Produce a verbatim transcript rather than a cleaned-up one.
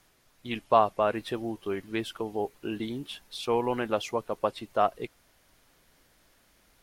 Il Papa ha ricevuto il vescovo Lynch solo nella sua capacità